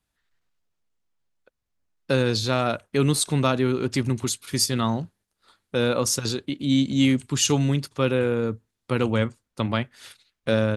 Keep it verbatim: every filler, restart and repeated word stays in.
Ah, já, eu no secundário eu, eu tive num curso profissional. Uh, ou seja, e, e- e puxou muito para, para web também.